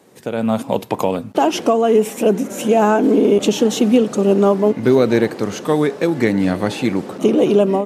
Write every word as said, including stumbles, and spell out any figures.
terenach od pokoleń. Ta szkoła jest z tradycjami, cieszy się wielką renomą. Była dyrektor szkoły Eugenia Wasiluk. Tyle, ile może.